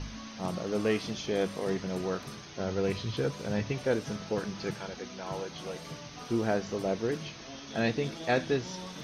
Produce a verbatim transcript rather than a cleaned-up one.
um, a relationship or even a work uh, relationship. And I think that it's important to kind of acknowledge like who has the leverage. And I think at this